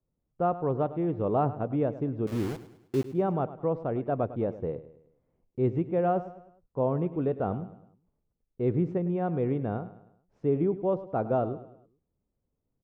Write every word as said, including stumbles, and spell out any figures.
টা প্ৰজাতিৰ জলাহ হাবি আছিল যদিও এতিয়া মাত্ৰ চাৰিটা বাকী আছে: এজিকেৰাছ কৰ্নিকুলেটাম, এভিচেনিয়া মেৰিনা, চেৰিওপছ টাগাল,